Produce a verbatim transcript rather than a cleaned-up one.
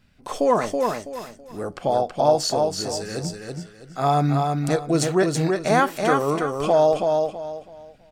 Corinth, Corinth where Paul, where Paul also, also visited. visited. Um, um, it was it written, was written after, after Paul, Paul